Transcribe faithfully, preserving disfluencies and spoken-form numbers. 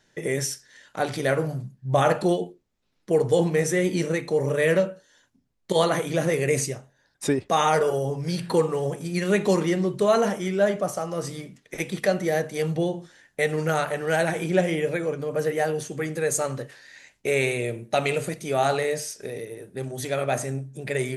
Es alquilar un barco por dos meses y recorrer todas las islas de Grecia. Sí, Paro, Mícono, y ir recorriendo todas las islas y pasando así X cantidad de tiempo en una, en una de las islas y ir recorriendo me parecería algo súper interesante. Eh, también los festivales eh, de música me parecen increíbles.